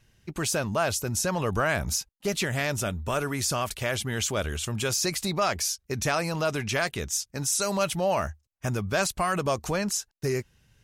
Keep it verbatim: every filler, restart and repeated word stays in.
fifty percent less than similar brands. Get your hands on buttery soft cashmere sweaters from just sixty bucks, Italian leather jackets, and so much more. And the best part about Quince, they